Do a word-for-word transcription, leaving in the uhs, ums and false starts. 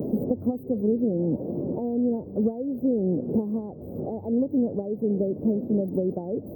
the cost of living and, you know, raising perhaps, uh, and looking at raising the pensioner rebates